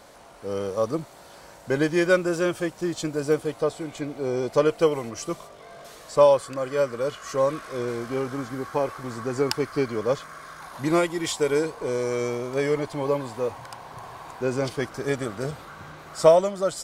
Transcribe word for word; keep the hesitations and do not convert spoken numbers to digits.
e, adım. Belediyeden dezenfekte için, dezenfektasyon için e, talepte bulunmuştuk. Sağ olsunlar geldiler. Şu an e, gördüğünüz gibi parkımızı dezenfekte ediyorlar. Bina girişleri e, ve yönetim odamız da dezenfekte edildi. Sağlığımız açısından